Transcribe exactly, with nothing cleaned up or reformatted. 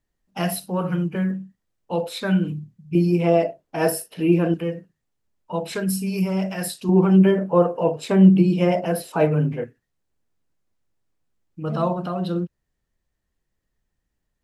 S four hundred, option B है S three hundred, option C है S two hundred और option D है S five hundred. बताओ बताओ जल्दी।